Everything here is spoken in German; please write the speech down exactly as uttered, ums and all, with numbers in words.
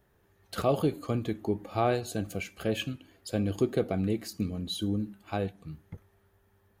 Traurig konnte Gopal sein Versprechen, seine Rückkehr beim nächsten Monsun, halten.